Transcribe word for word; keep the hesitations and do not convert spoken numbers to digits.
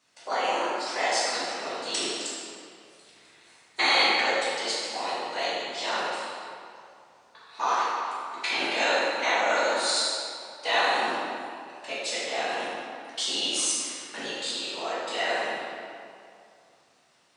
via stress control yield, and go to this point where you jump high. You can go arrows down, picture down, keys on your keyboard down,